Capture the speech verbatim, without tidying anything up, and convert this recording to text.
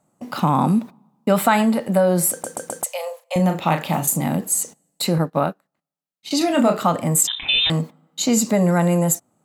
calm. You'll find those in, in the podcast notes to her book. She's written a book called Instant, and she's been running this